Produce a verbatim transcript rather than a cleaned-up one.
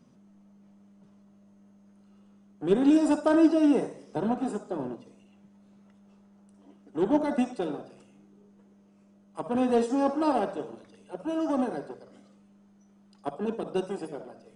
मेरे लिए सत्ता नहीं चाहिए, धर्म की सत्ता होनी चाहिए, लोगों का ठीक चलना चाहिए, अपने देश में अपना राज्य होना चाहिए, अपने लोगों ने राज्य करना चाहिए, अपनी पद्धति से करना चाहिए।